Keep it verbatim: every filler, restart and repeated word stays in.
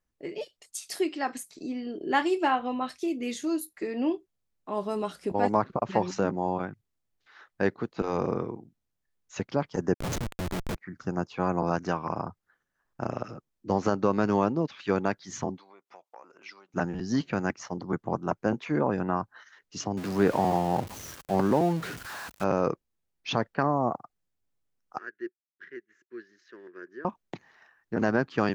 des petits trucs là, parce qu'il arrive à remarquer des choses que nous, on remarque On pas remarque pas spécialement. forcément, ouais. Bah, écoute, euh, c'est clair qu'il y a des facultés naturelles, on va dire, euh, euh, dans un domaine ou un autre. Il y en a qui sont doués pour jouer de la musique, il y en a qui sont doués pour de la peinture, il y en a qui sont doués en, en langue. Euh, chacun a des prédispositions, on va dire. Il y en a même qui ont une